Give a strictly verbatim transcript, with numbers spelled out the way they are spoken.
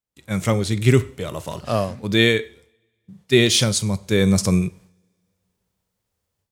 en framgångsrik grupp i alla fall. Ja. Och det, det känns som att det är nästan